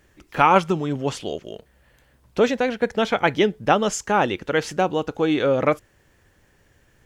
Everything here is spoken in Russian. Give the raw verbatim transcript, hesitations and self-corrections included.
каждому его слову. Точно так же, как наша агент Дана Скали, которая всегда была такой... Э,